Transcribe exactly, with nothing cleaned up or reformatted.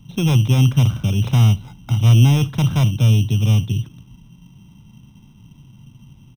Swyddogion carchar i lladd, a rhannau'r carchardai difrodi.